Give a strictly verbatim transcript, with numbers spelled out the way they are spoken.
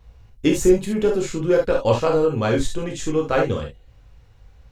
এই সেঞ্চুরিটা তো শুধু একটা অসাধারণ মাইলস্টোনই ছিল তাই নয়